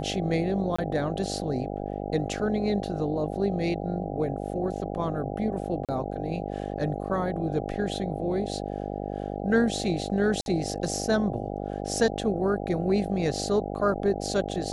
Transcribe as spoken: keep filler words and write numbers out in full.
she made him lie down to sleep, and turning into the lovely maiden, went forth upon her beautiful balcony, and cried with a piercing voice, "Nurses, nurses, assemble! Set to work and weave me a silk carpet such as